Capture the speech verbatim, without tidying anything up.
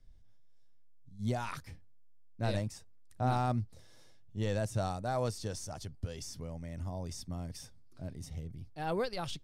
Yuck. No, yeah. thanks. Um, yeah, that's uh, that was just such a beast swell, man. Holy smokes. That is heavy. Uh, we're at the Usher